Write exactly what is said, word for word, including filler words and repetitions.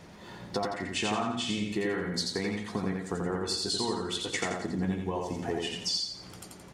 Doctor John G. Gehring's famed clinic for nervous disorders attracted many wealthy patients.